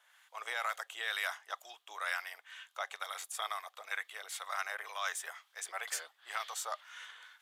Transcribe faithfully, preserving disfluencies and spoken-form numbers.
on vieraita kieliä ja kulttuureja, niin kaikki tällaiset sanonnat on eri kielissä vähän erilaisia. Esimerkiksi okay. ihan tuossa